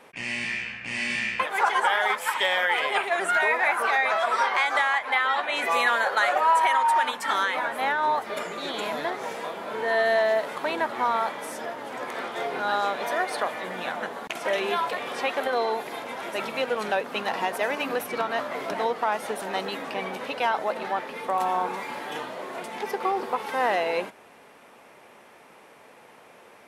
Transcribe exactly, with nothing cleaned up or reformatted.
Which is very scary. It was very, very scary. And uh, Naomi's been on it like ten or twenty times. We are now in the Queen of Hearts. Uh, it's a restaurant in here. So you get, take a little, they give you a little note thing that has everything listed on it with all the prices, and then you can pick out what you want from, what's it called? A buffet.